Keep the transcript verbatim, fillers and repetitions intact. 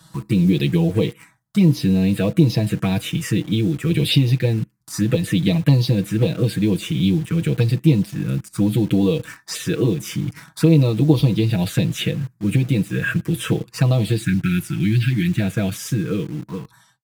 订阅的优惠。电子呢，你只要订三十八期是一千五百九十九，其实是跟纸本是一样，但是呢，纸本二十六期一千五百九十九，但是电子呢足足多了十二期。所以呢，如果说你今天想要省钱，我觉得电子很不错，相当于是三八折，因为它原价是要四千二百五十二。